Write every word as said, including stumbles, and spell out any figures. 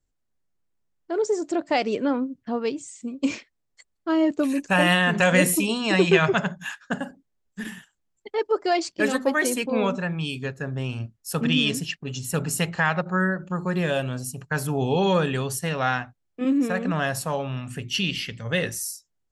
Eu não sei se eu trocaria. Não, talvez sim. Ai, eu tô muito Ah, confusa. talvez sim, aí, ó. É porque eu acho que Eu já não foi conversei com tempo. outra amiga também sobre isso, Uhum, tipo, de ser obcecada por, por coreanos, assim, por causa do olho, ou sei lá. Será que uhum. não é só um fetiche, talvez?